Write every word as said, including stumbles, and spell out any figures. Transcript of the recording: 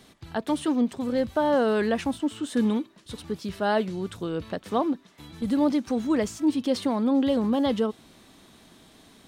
Attention, vous ne trouverez pas euh, la chanson sous ce nom sur Spotify ou autre euh, plateforme. J'ai demandé pour vous la signification en anglais au manager.